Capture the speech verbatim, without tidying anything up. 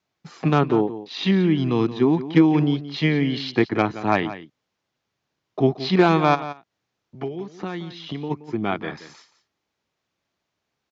など周囲の状況に注意してください。こちらは防災下妻です。